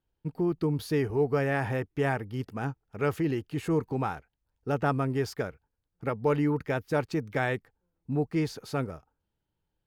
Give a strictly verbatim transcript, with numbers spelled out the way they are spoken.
तुमको तुमसे हो गया है प्यार गीतमा रफीले किशोर कुमार, लता मङ्गेशकर र बलिउडका चर्चित गायक मुकेशसँग